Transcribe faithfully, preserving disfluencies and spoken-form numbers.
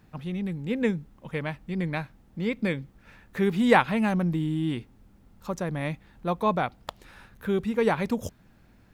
เอาพี่นิดหนึ่งนิดหนึ่งโอเคไหมนิดหนึ่งนะนิดหนึ่งคือพี่อยากให้งานมันดีเข้าใจไหมแล้วก็แบบคือพี่ก็อยากให้ทุกคน